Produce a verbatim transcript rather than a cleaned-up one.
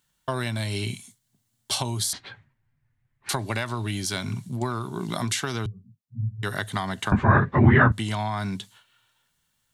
are in a post, for whatever reason, we're, I'm sure there's your economic term for it, but we are beyond